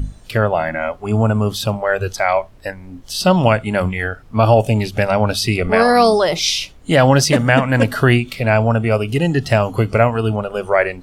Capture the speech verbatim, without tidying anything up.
Carolina. We want to move somewhere that's out and somewhat, you know, near. My whole thing has been I want to see a mountain. Ruralish. Yeah, I want to see a mountain and a creek, and I want to be able to get into town quick, but I don't really want to live right in